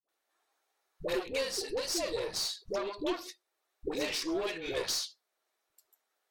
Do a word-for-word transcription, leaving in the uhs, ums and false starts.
Argaz d asalas, tameṭṭut d acluwa n Mass.